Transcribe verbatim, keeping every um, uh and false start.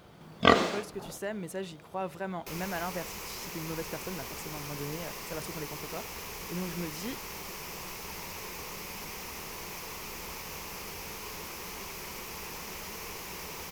Paul, ce que tu sais, mais ça j'y crois vraiment. Et même à l'inverse, si t'es une mauvaise personne, bah forcément à un moment donné, ça va se retourner contre toi. Et donc je me dis,